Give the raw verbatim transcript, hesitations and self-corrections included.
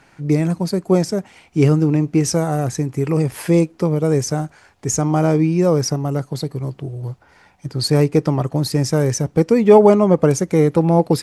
vienen las consecuencias y es donde uno empieza a sentir los efectos, ¿verdad? De esa, de esa mala vida o de esas malas cosas que uno tuvo. Entonces hay que tomar conciencia de ese aspecto y yo, bueno, me parece que he tomado conciencia